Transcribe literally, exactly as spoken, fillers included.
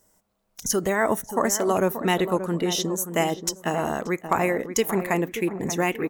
So there are, of course, a lot of medical conditions that uh, require different kind of treatments, right?